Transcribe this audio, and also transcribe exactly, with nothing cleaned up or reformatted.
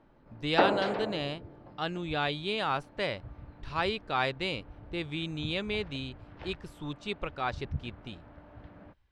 दयानंद ने अनुयायियें आस्तै ठाई कायदें ते विनियमें दी इक सूची प्रकाशत कीती।